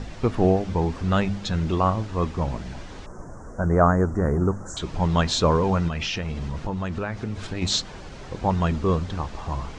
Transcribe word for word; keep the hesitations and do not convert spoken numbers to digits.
before both night and love are gone, and the eye of day looks upon my sorrow and my shame, upon my blackened face, upon my burnt-up heart.